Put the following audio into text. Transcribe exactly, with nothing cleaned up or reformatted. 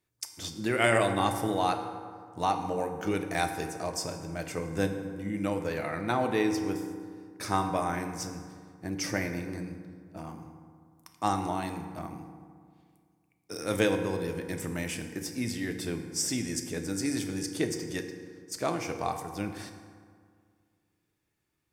There are an awful lot, lot more good athletes outside the metro than you know they are. Nowadays with combines and, and training and um, online um, availability of information, it's easier to see these kids. And it's easier for these kids to get scholarship offers. They're,